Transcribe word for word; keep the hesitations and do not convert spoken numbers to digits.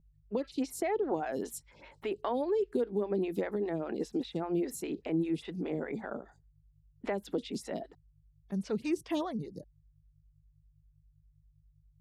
what she said was, the only good woman you've ever known is Michelle Musey, and you should marry her. That's what she said. And so he's telling you that.